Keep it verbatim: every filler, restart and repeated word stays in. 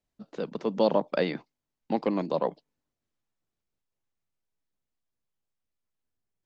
بت- بتتدرب، ايوه. ممكن نتدرب.